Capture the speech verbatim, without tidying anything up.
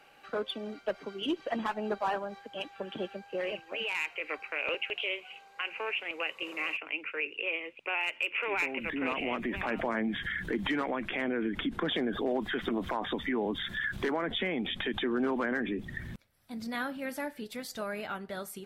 approaching the police and having the violence against them taken seriously. Reactive approach, which is unfortunately what the national inquiry is, but a proactive approach. People do not want these pipelines. They do not want Canada to keep pushing this old system of fossil fuels. They want to change to, to renewable energy. And now here's our feature story on Bill C